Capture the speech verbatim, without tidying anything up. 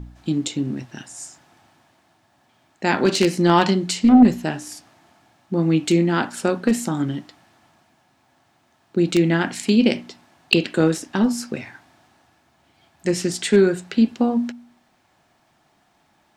in tune with us. That which is not in tune with us, when we do not focus on it, we do not feed it, it goes elsewhere. This is true of people,